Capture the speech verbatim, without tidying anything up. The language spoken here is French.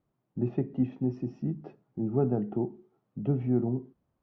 L'effectif nécessite une voix d'alto, deux violons